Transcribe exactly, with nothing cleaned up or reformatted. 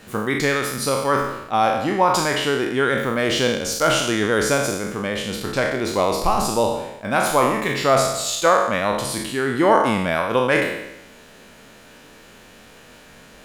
from retailers and so forth, uh, you want to make sure that your information, especially your very sensitive information, is protected as well as possible. And that's why you can trust StartMail to secure your email. It'll make